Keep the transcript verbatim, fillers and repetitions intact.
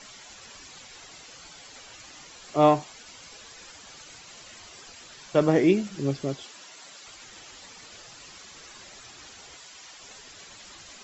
اه، شبه ايه؟ ما سمعتش.